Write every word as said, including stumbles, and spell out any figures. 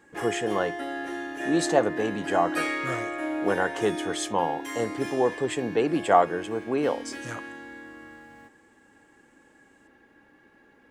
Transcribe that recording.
pushing, like, we used to have a baby jogger right. when our kids were small, and people were pushing baby joggers with wheels. Yeah.